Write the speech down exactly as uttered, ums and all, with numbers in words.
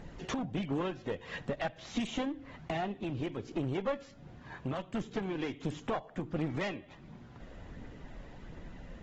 Two big words there, the abscission and inhibits. Inhibits, not to stimulate, to stop, to prevent.